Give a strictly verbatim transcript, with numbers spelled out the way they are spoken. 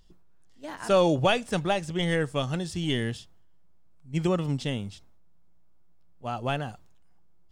Yeah. So whites and blacks have been here for hundreds of years. Neither one of them changed. Why? Why not?